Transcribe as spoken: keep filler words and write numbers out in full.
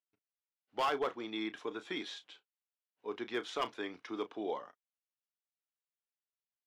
buy what we need for the feast, or to give something to the poor.